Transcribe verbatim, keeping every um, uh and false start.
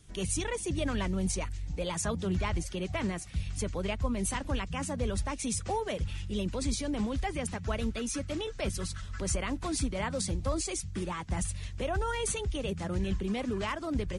que sí recibieron la anuencia de las autoridades queretanas, se podría comenzar con la casa de los taxis Uber y la imposición de multas de hasta cuarenta y siete mil pesos, pues serán considerados entonces piratas. Pero no es en Querétaro, en el primer lugar donde